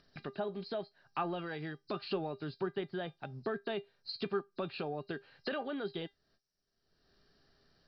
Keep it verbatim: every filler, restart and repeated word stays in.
propelled themselves. I love it right here. Buck Showalter's birthday today. Happy birthday, Skipper Buck Showalter. They don't win those games.